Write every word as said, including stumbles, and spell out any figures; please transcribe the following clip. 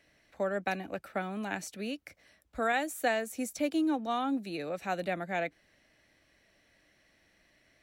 Porter Bennett Lacrone last week, Perez says he's taking a long view of how the Democratic